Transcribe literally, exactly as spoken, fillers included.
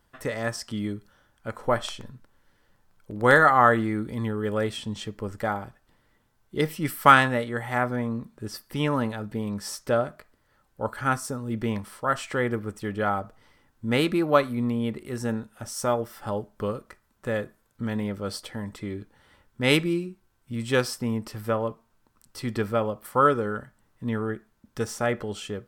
to ask you a question. Where are you in your relationship with God? If you find that you're having this feeling of being stuck or constantly being frustrated with your job, maybe what you need isn't a self-help book that many of us turn to. Maybe you just need to develop to develop further in your discipleship